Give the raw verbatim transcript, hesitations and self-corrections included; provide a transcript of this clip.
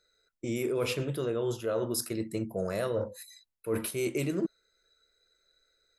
E eu achei muito legal os diálogos que ele tem com ela, porque ele não